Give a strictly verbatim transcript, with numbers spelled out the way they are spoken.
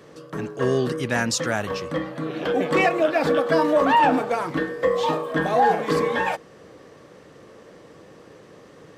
an old Ivan strategy.